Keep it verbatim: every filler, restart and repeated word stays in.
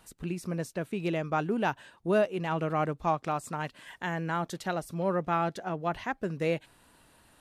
Police Minister Fikile Mbalula were in Eldorado Park last night. And now to tell us more about uh, what happened there,